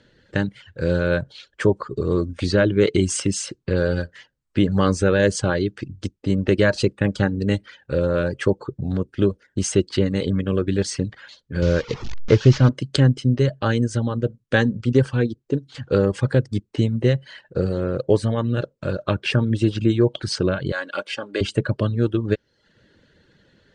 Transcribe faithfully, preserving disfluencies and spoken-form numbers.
Eee, çok, ııı, güzel ve eşsiz, eee, bir manzaraya sahip. Gittiğinde gerçekten kendini, eee, çok mutlu hissedeceğine emin olabilirsin. Eee, E Efes Antik Kenti'nde aynı zamanda ben bir defa gittim. Eee, fakat gittiğimde, eee, o zamanlar, eee, akşam müzeciliği yoktu Sıla. Yani akşam beşte kapanıyordu ve